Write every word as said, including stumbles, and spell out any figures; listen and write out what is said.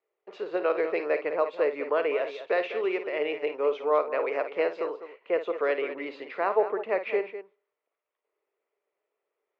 This is another thing that can help save you money, especially if anything goes wrong. Now we have cancel, cancel for any reason travel protection.